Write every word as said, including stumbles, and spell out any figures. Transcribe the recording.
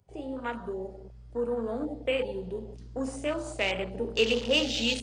Tem uma dor por um longo período, o seu cérebro ele registra